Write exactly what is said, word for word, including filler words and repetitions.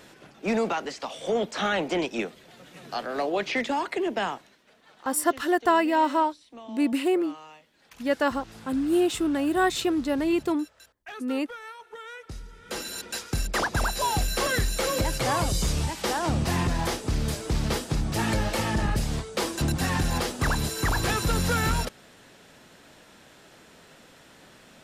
You knew about this the whole time, didn't you? I don't know what you're talking about. असफलतायाः बिभेमि यतः अन्येषु नैराश्यं जनयितुं ने